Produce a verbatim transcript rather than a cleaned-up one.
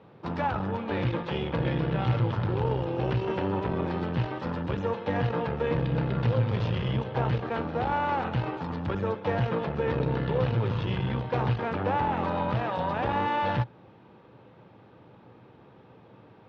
Carro nem de enfeitar o boi, pois eu quero ver o boi mugir e o carro cantar. Pois eu quero ver o boi mugir e o carro cantar.